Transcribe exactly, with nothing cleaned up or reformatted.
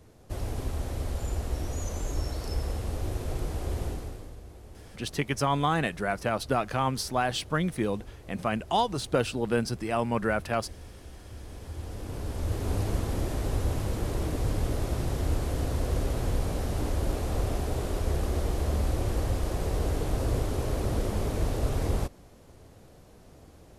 Purchase tickets online at drafthouse.com slash Springfield and find all the special events at the Alamo Drafthouse.